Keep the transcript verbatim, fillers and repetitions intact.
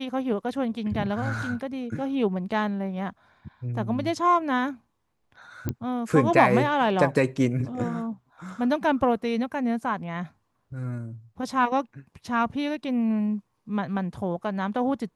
ที่เขาหิวก็ชวนกินกันแล้วก็กินก็ดีก็หิวเหมือนกันอะไรเงี้ยอืแต่ก็ไม่ได้ชมอบนะเออเขาฝืนใจก็บอกไม่อร่อยหรอกจำใจกินเออมันต้องการโปรตีนต้องการเนื้อสัตว์ไงอืมเพราะเช้าก็เช้าพี่ก็กินหมันหมั่นโถกับน้ำเต้าหู้